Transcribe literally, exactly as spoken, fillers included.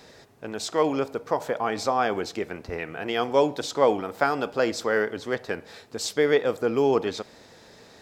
And the scroll of the prophet Isaiah was given to him, and he unrolled the scroll and found the place where it was written, "The Spirit of the Lord is..."